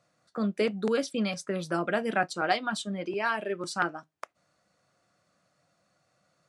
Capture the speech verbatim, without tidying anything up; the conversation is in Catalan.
Conté dues finestres d'obra de rajola i maçoneria arrebossada.